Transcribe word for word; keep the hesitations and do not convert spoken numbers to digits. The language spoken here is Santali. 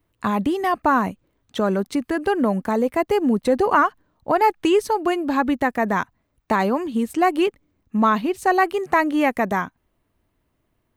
ᱟᱹᱰᱤ ᱱᱟᱯᱟᱭ ! ᱪᱚᱞᱚᱛ ᱪᱤᱛᱟᱹᱨ ᱫᱚ ᱱᱚᱝᱠᱟ ᱞᱮᱠᱟᱛᱮ ᱢᱩᱪᱟᱹᱫᱚᱜᱼᱟ ᱚᱱᱟ ᱛᱤᱥ ᱦᱚᱸ ᱵᱟᱹᱧ ᱵᱷᱟᱹᱵᱤᱛ ᱟᱠᱟᱫᱟ ᱾ ᱛᱟᱭᱚᱢ ᱦᱤᱸᱥ ᱞᱟᱹᱜᱤᱫ ᱢᱟᱹᱦᱤᱨ ᱥᱟᱞᱟᱜᱤᱧ ᱛᱟᱸᱜᱤ ᱟᱠᱟᱫᱟ ᱾